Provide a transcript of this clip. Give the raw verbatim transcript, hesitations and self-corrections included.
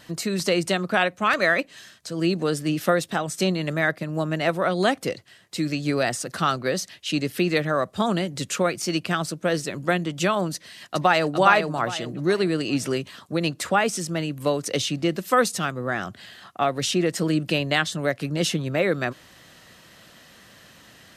In Tuesday's Democratic primary, Tlaib was the first Palestinian-American woman ever elected to the U S Congress. She defeated her opponent, Detroit City Council President Brenda Jones, by a wide margin, really, really easily, winning twice as many votes as she did the first time around. Uh, Rashida Tlaib gained national recognition, you may remember.